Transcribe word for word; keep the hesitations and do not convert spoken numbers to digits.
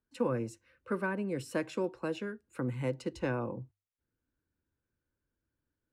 Toys, providing your sexual pleasure from head to toe.